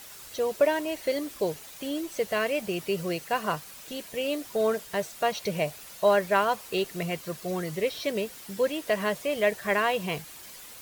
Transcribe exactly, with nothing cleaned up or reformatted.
चोपड़ा ने फिल्म को तीन सितारे देते हुए कहा कि प्रेम कोण अस्पष्ट है और राव एक महत्वपूर्ण दृश्य में बुरी तरह से लड़खड़ाए हैं।